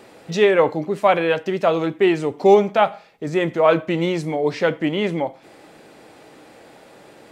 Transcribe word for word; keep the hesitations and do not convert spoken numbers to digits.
leggero con cui fare delle attività dove il peso conta, esempio alpinismo o sci alpinismo.